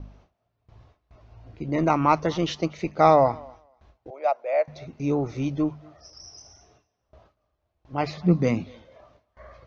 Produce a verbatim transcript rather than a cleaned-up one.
Aqui dentro da mata a gente tem que ficar, ó, olho aberto e ouvido. Mas tudo bem.